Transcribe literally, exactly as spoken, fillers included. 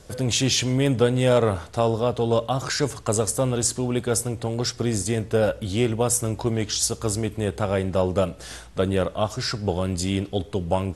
Шешіммен Данияр Талғатұлы Ақшев Қазақстан Республикасының тұңғыш президенті елбасының көмекшісі қызметіне тағайындалды. Данияр Ақышев бұған дейін ұлттық банк